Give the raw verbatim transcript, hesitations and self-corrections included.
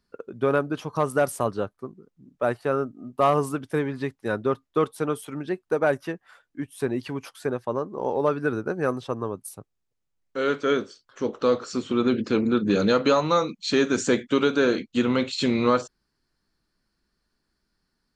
dönemde çok az ders alacaktın. Belki yani daha hızlı bitirebilecektin. Yani dört dört sene sürmeyecek de belki üç sene, iki buçuk sene falan o- olabilirdi değil mi? Yanlış anlamadıysam. Evet, evet, çok daha kısa sürede bitebilirdi yani. Ya bir yandan şeye de, sektöre de girmek için üniversite